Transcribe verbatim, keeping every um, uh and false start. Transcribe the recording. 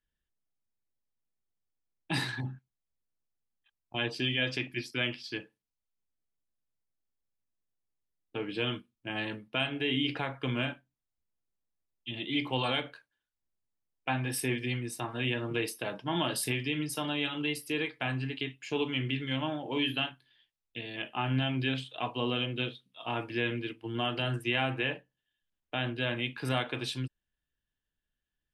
Her şeyi gerçekleştiren kişi. Tabii canım. Yani ben de ilk hakkımı e, ilk olarak ben de sevdiğim insanları yanımda isterdim. Ama sevdiğim insanları yanımda isteyerek bencillik etmiş olur muyum bilmiyorum ama o yüzden e, annemdir, ablalarımdır, abilerimdir bunlardan ziyade ben de hani kız arkadaşımı